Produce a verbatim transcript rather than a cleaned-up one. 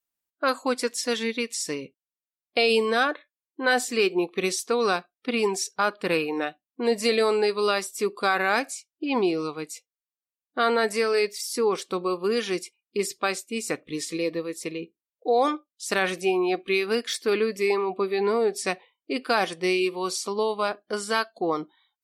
охотятся жрецы. Эйнар – наследник престола, принц Атрейна, наделенный властью карать и миловать. Она делает все, чтобы выжить и спастись от преследователей. Он с рождения привык, что люди ему повинуются, и каждое его слово – закон,